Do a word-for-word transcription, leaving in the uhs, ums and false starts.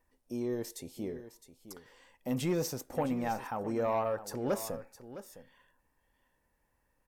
ears to hear. And Jesus is pointing out how we are to listen.